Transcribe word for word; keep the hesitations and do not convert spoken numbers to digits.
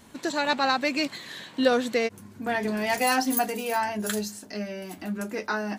Esto es ahora para la peque los de... Bueno, que me había quedado sin batería, entonces eh, el bloque, a,